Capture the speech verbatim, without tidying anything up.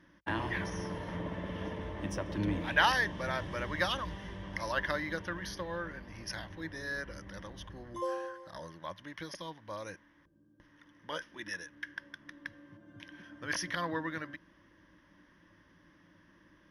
Now, yes. It's up to me. I died, but I, but we got him. I like how you got the restore, and he's halfway dead. I thought that was cool. I was about to be pissed off about it, but we did it. Let me see kind of where we're going to be.